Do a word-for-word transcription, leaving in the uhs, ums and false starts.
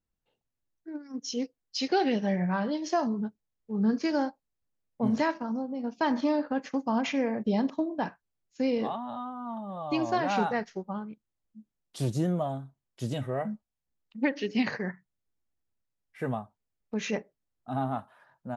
嗯，极极个别的人吧，因为像我们我们这个我们嗯，家房的那个饭厅和厨房是连通的，所以丁哦，那算是在厨房里。纸巾吗？纸巾盒儿嗯，不是纸巾盒儿，是吗？不是。啊，